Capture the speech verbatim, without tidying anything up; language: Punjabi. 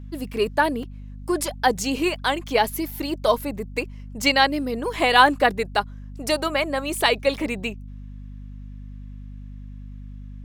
ਵਿਕਰੇਤਾ ਨੇ ਕੁੱਝ ਅਜਿਹੇ ਅਣਕੀਆਸੇ ਫ੍ਰੀ ਤੋਹਫ਼ੇ ਦਿੱਤੇ ਜਿਨ੍ਹਾਂ ਨੇ ਮੈਨੂੰ ਹੈਰਾਨ ਕਰ ਦਿੱਤਾ ਜਦੋਂ ਮੈਂ ਨਵੀਂ ਸਾਈਕਲ ਖ਼ਰੀਦੀ।